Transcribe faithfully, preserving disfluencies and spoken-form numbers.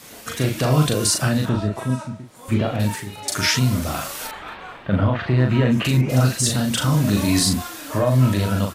Dann dauerte es einige Sekunden, bis wieder einfiel, was geschehen war. Dann hoffte er wie ein Kind, er sei ein Traum gewesen. Ron wäre noch